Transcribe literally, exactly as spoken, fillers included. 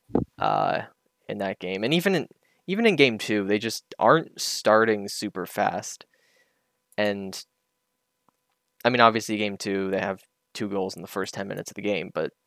uh, in that game. And even in, even in game two, they just aren't starting super fast. And, I mean, obviously game two, they have two goals in the first ten minutes of the game, but